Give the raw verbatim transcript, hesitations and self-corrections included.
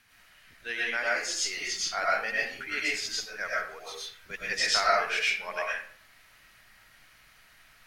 The United States had many pre-existing airports with established modeling.